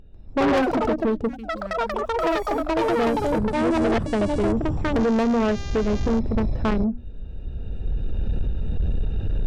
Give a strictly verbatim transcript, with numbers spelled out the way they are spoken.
Members of the creative people and the memoirs relating to that time.